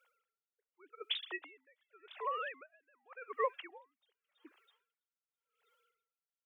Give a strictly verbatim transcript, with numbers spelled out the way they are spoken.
with obsidian next to the slime, and then whatever block you want.